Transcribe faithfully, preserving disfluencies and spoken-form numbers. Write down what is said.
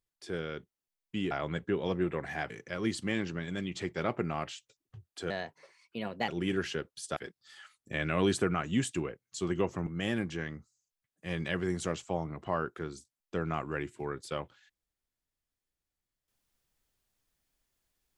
to be agile, and that people, other people don't have it, at least management. And then you take that up a notch to, uh, you know, that leadership stuff, it, and or at least they're not used to it. So they go from managing and everything starts falling apart because they're not ready for it. So